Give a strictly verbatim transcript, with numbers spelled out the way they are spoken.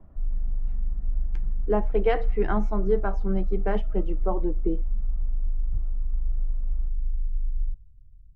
La frégate fut incendiée par son équipage près du port de paix.